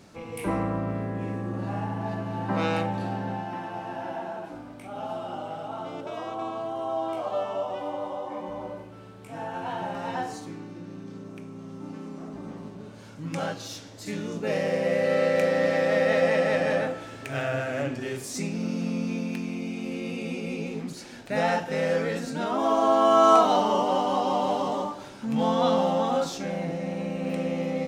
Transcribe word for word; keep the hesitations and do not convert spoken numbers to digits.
Much to bear, and it seems that there is no more strength.